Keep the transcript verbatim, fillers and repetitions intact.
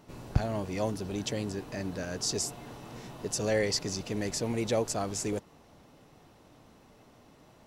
I don't know if he owns it, but he trains it, and uh, it's just, it's hilarious because you can make so many jokes, obviously, with